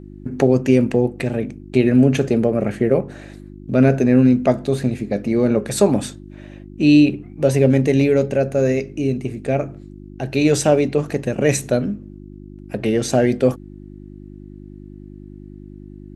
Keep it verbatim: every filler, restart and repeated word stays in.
poco tiempo, que requieren mucho tiempo, me refiero, van a tener un impacto significativo en lo que somos. Y básicamente el libro trata de identificar aquellos hábitos que te restan, aquellos hábitos